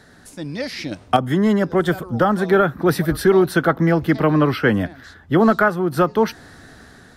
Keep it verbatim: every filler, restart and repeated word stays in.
Обвинения против Данцигера классифицируются как мелкие правонарушения. Его наказывают за то, что